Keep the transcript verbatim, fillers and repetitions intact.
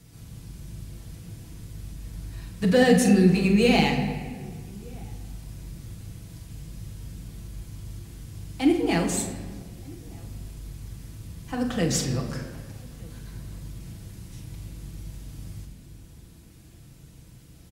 The birds are moving in the air. Anything else? Have a closer look.